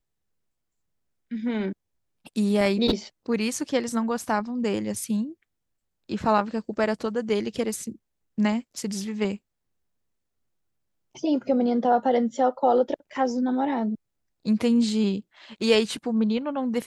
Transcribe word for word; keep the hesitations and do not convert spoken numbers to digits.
Uhum. E aí, Isso. por isso que eles não gostavam dele, assim, e falavam que a culpa era toda dele querer se, né, se desviver. Sim, porque o menino tava parando de ser alcoólatra por causa do namorado. Entendi. E aí, tipo, o menino não